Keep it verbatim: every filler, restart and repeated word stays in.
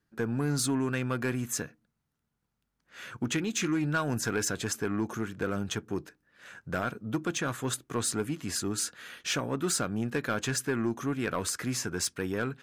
pe mânzul unei măgărițe. Ucenicii lui n-au înțeles aceste lucruri de la început, dar după ce a fost proslăvit Iisus, și-au adus aminte că aceste lucruri erau scrise despre el